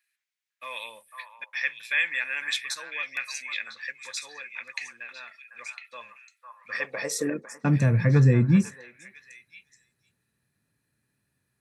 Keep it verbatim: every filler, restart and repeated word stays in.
اه اه بحب، فاهم يعني، انا مش بصور نفسي، انا بحب اصور الاماكن اللي انا رحتها، بحب احس ان انا بستمتع بحاجه زي دي.